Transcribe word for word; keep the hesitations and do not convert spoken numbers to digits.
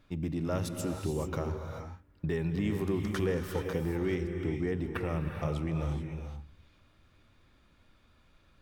He be the last two to waka, then leave road clear for Kelly Ray to wear the crown as winner.